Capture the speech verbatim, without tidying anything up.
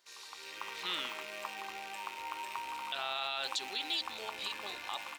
Hmm. Uh, do we need more people up